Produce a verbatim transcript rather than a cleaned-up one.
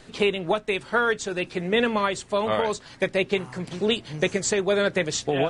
What they've heard, so they can minimize phone calls, right. that they can complete. They can say whether or not they've. Well,